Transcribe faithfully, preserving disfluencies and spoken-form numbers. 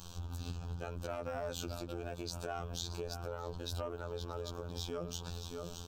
D'entrada, substituint aquells trams que estaran orquestraven a les males condicions.